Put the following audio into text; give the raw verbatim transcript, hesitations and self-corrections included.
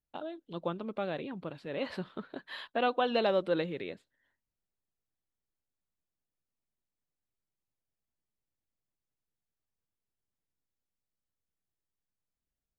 A ver, ¿o cuánto me pagarían por hacer eso? Pero ¿cuál de las dos tú elegirías?